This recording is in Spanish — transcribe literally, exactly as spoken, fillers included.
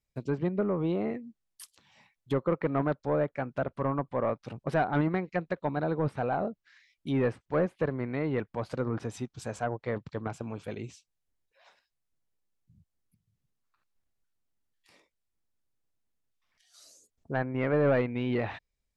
Entonces, viéndolo bien, yo creo que no me puedo decantar por uno o por otro. O sea, a mí me encanta comer algo salado y después terminé y el postre dulcecito, o sea, es algo que, que me hace muy feliz. La nieve de vainilla.